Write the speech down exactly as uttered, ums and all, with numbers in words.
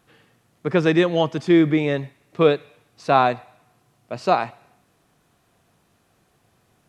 because they didn't want the two being put side by side.